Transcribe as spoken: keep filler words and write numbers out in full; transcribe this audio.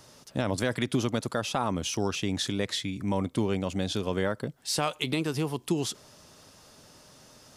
Ja, want werken die tools ook met elkaar samen? Sourcing, selectie, monitoring als mensen er al werken? Zou, ik denk dat heel veel tools